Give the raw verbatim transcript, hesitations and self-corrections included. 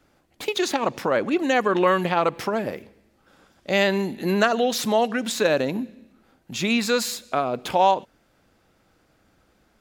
Teach us how to pray. We've never learned how to pray. And in that little small group setting, Jesus uh, taught